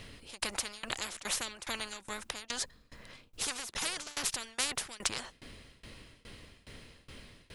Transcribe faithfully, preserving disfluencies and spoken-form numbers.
he continued after some turning over of pages. He was paid last on May twentieth.